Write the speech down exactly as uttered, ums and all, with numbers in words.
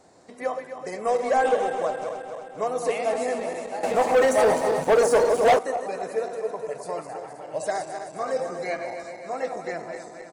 de no diálogo, cuate. No nos engañemos. No por eso, por eso, cuate, me refiero a ti como persona. O sea, no le juguemos, no le juguemos.